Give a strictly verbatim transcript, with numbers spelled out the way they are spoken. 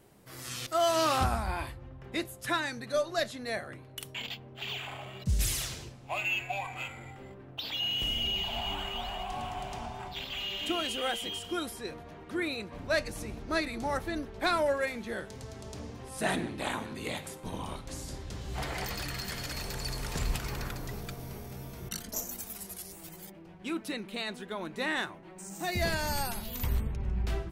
Ah! It's time to go legendary! Mighty Morphin! Toys R Us exclusive! Green Legacy Mighty Morphin Power Ranger! Send down the Xbox! You tin cans are going down! Hiya!